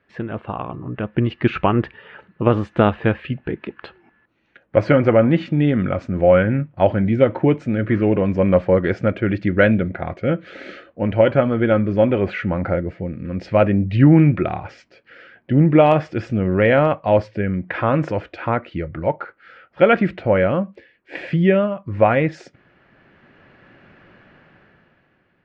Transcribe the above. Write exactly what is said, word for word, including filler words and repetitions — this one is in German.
bisschen erfahren. Und da bin ich gespannt, was es da für Feedback gibt. Was wir uns aber nicht nehmen lassen wollen, auch in dieser kurzen Episode und Sonderfolge, ist natürlich die Random-Karte. Und heute haben wir wieder ein besonderes Schmankerl gefunden, und zwar den Dune Blast. Dune Blast ist eine Rare aus dem Khans of Tarkir Block. Relativ teuer. Vier weiß